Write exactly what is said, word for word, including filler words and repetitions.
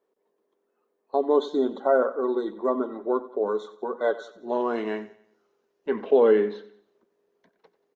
Almost the entire early Grumman workforce were ex-Loening employees.